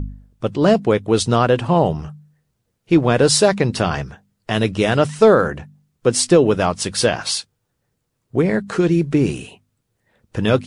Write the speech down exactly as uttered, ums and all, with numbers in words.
but Lampwick was not at home. He went a second time, and again a third, but still without success. Where could he be? Pinocchio